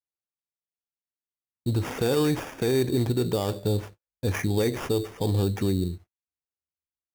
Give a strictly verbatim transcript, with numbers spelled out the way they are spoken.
The fairy fade into the darkness as she wakes up from her dream.